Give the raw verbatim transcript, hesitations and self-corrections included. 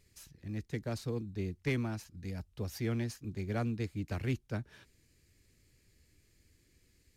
en este caso de temas, de actuaciones de grandes guitarristas.